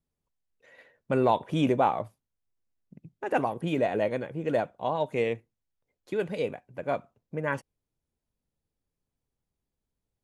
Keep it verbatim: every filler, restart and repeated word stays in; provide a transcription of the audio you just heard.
มันหลอกพี่หรือเปล่าน่าจะหลอกพี่แหละอะไรกันนะพี่ก็เลยแบบอ๋อโอเคคิดว่าเป็นพระเอกแหละแต่ก็ไม่น่า